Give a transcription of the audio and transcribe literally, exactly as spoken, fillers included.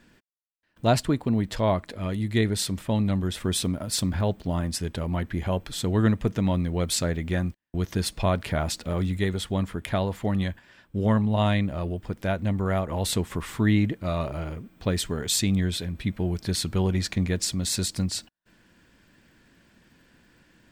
Last week when we talked, uh, you gave us some phone numbers for some uh, some helplines that uh, might be help. So we're going to put them on the website again with this podcast. Uh, you gave us one for California Warm Line. Uh, we'll put that number out. Also for Freed, uh, a place where seniors and people with disabilities can get some assistance.